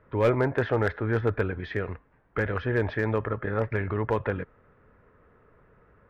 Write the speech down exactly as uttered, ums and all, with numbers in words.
Actualmente son estudios de televisión, pero siguen siendo propiedad del grupo Tele.